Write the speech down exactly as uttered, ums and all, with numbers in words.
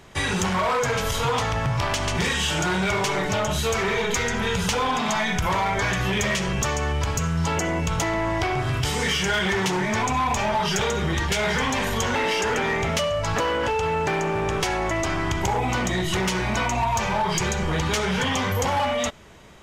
Измолятся, вечно давай к нам советы бездомной памяти. Слышали вы, но может быть даже не слышали. Помните вы, но может быть даже не помните.